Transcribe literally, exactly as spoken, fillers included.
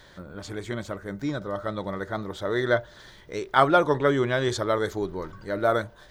las selecciones argentinas, trabajando con Alejandro Sabella. Eh, hablar con Claudio Viñales es hablar de fútbol y hablar